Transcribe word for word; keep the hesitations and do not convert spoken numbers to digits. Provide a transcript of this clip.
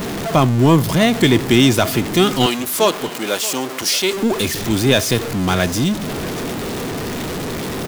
Pas moins vrai que les pays africains ont une forte population touchée ou exposée à cette maladie.